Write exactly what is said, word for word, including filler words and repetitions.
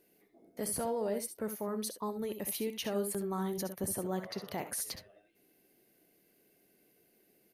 The soloist performs only a few chosen lines of the selected text.